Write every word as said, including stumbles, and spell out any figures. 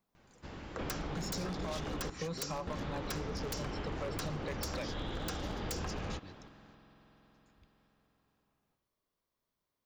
He still thought that the first half of Matthew represents the present text type.